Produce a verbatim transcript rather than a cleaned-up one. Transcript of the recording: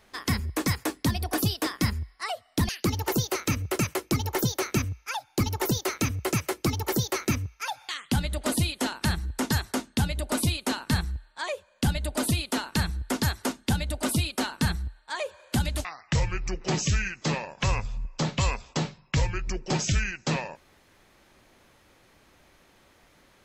Cosita.